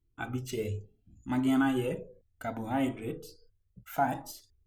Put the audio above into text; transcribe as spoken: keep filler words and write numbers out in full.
abicel ma gin aye carbohydrate, fat